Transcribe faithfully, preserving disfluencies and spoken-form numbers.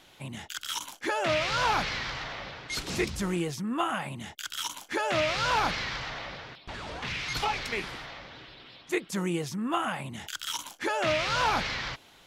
Victory is mine! Fight me! Victory is mine!